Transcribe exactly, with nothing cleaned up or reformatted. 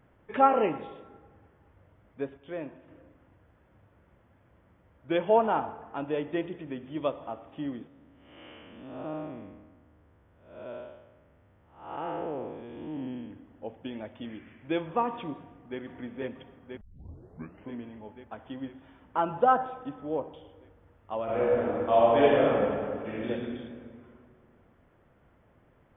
courage, the strength, the honor, and the identity they give us as Kiwis. Um, uh, uh, of being a Kiwi. The virtues they represent, the true meaning of a Kiwi. And that is what our our